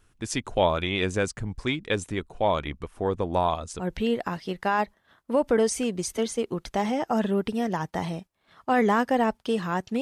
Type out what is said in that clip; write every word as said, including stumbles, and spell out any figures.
This equality is as complete as the equality before the laws. और फिर आखिरकार वो पड़ोसी बिस्तर से उठता है और रोटियां लाता है और लाकर आपके हाथ में